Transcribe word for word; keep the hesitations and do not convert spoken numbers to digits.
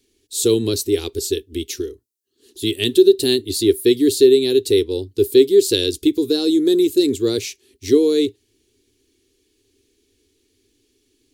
so must the opposite be true. So you enter the tent, you see a figure sitting at a table. The figure says, people value many things, Rush. Joy,